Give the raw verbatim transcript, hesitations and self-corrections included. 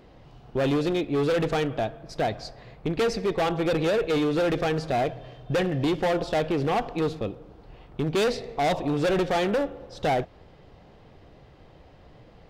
while using user defined stacks. In case if you configure here a user defined stack, then default stack is not useful. In case of user defined stack,